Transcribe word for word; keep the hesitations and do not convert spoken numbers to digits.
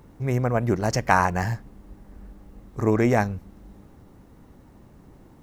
นี่มันวันหยุดราชการนะรู้หรือยัง